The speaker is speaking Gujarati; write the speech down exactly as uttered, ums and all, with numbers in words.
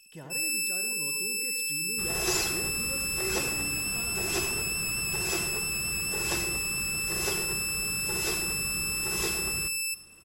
ક્યારેય વિચાર્યું નહોતું કે સ્ટ્રીમિંગ એપ એક દિવસ